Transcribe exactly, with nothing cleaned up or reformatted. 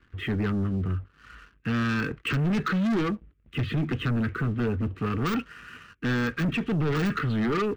bir anlamda. Ee, kendine kızıyor. Kesinlikle kendine kızdığı noktalar var. Ee, en çok da doğaya kızıyor.